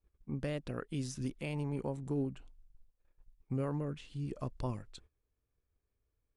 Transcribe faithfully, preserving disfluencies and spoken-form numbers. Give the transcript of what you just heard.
Better is the enemy of good, murmured he apart.